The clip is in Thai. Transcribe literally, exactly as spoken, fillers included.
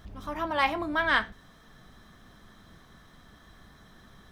แล้วเขาทำอะไรให้มึงมั่งอะ